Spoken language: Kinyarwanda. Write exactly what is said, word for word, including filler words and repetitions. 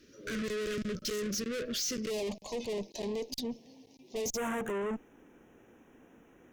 ahobera mugenzi we usigaye abakohota netu bazahagarara